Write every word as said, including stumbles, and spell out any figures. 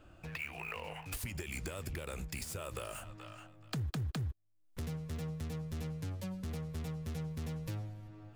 uno. Fidelidad garantizada.